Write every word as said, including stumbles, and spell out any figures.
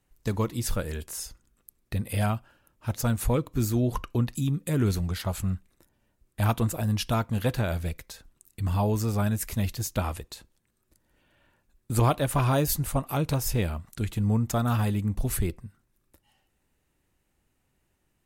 der Gott Israels, denn er hat sein Volk besucht und ihm Erlösung geschaffen. Er hat uns einen starken Retter erweckt, im Hause seines Knechtes David. So hat er verheißen von alters her durch den Mund seiner heiligen Propheten.